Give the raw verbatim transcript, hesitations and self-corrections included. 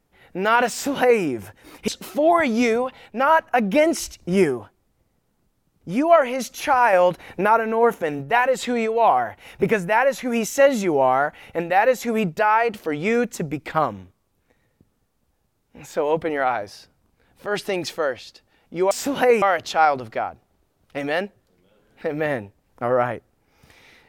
not a slave. He's for you, not against you. You are His child, not an orphan. That is who you are, because that is who He says you are, and that is who He died for you to become. So open your eyes. First things first, you are a slave, you are a child of God. Amen? Amen. Amen. All right.